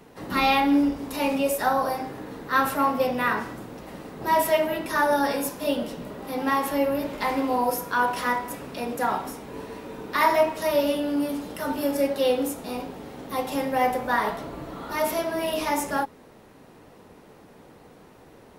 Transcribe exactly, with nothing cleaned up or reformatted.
I am ten years old and I'm from Vietnam. My favorite color is pink and my favorite animals are cats and dogs. I like playing computer games and I can ride a bike. My family has got